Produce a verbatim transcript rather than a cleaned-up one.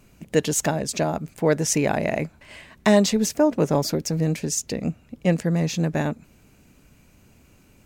the disguise job for the C I A. And she was filled with all sorts of interesting information about